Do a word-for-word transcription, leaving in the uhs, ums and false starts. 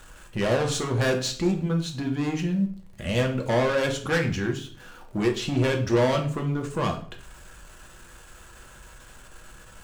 He also had Steedman's division and R S Granger's, which he had drawn from the front.